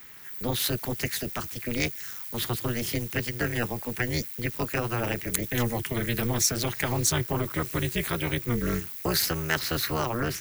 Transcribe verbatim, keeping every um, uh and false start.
Dans ce contexte particulier, on se retrouve d'ici une petite demi-heure en compagnie du procureur de la République. Et on vous retrouve évidemment à seize heures quarante-cinq pour le Club Politique Radio Rythme Bleu. Au sommaire ce soir, le